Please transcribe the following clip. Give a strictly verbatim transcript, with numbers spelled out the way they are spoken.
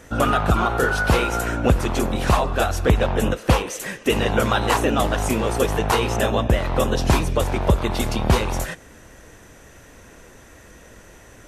When I caught my first case, went to juvie hall, got sprayed up in the face. Didn't learn my lesson, all I seen was wasted days. Now I'm back on the streets, busting fucking G T As.